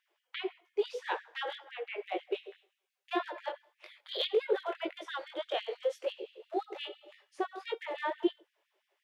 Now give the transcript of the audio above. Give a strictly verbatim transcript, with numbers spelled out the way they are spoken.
And तीसरा development and wellbeing. क्या मतलब कि इंडियन गवर्नमेंट के सामने जो चैलेंजेस थे वो थे सबसे पहला कि